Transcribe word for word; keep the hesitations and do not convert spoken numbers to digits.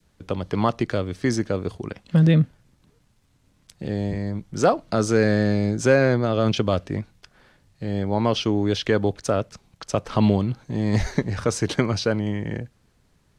את המתמטיקה ופיזיקה וכולי. מדהים. זהו, אז זה הרעיון שבאתי. הוא אמר שהוא ישקיע בו קצת, קצת המון, יחסית למה שאני